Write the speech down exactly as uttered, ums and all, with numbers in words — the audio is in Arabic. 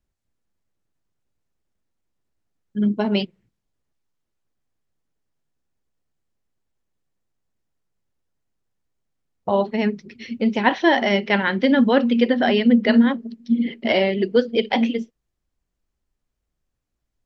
أنا فاهمك. اه فهمتك. انت عارفة آه، كان عندنا بورد كده في ايام الجامعة، آه، لجزء الاكل